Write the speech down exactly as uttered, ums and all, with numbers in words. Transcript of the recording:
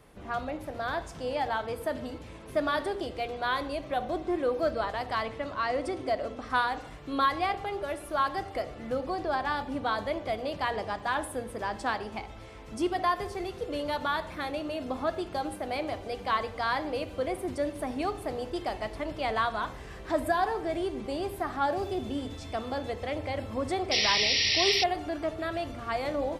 ब्राह्मण समाज के अलावे सभी समाजों के गणमान्य प्रबुद्ध लोगों द्वारा कार्यक्रम आयोजित कर उपहार माल्यार्पण कर स्वागत कर लोगों द्वारा अभिवादन करने का लगातार सिलसिला जारी है। जी बताते चले कि बेंगाबाद थाने में बहुत ही कम समय में अपने कार्यकाल में पुलिस जन सहयोग समिति का गठन के अलावा हजारों गरीब बेसहारों के बीच कंबल वितरण कर भोजन करवाने, कोई सड़क दुर्घटना में घायल हो